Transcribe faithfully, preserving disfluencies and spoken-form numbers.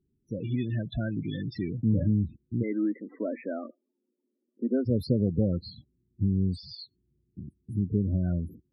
that he didn't have time to get into mm-hmm. that maybe we can flesh out. He does have several books. He's, he did have